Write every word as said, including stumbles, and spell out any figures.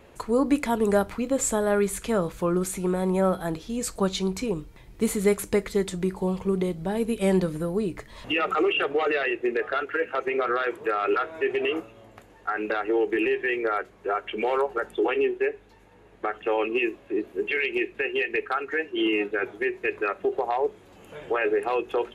will be coming up with a salary scale for Lucy Emmanuel and his coaching team. This is expected to be concluded by the end of the week. Yeah, Kalusha Bwalia is in the country, having arrived uh, last evening, and uh, he will be leaving uh, uh, tomorrow, that's Wednesday. But on his, his during his stay here in the country, he has visited uh, Fuko House, where they held talks